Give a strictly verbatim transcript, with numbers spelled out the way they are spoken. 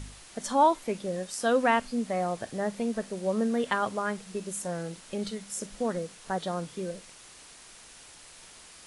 A tall figure, so wrapped in veil that nothing but the womanly outline could be discerned, entered supported by John Hewett.